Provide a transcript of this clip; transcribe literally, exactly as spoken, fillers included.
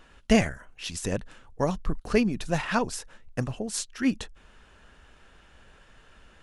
"There," she said, "or I'll proclaim you to the house and the whole street."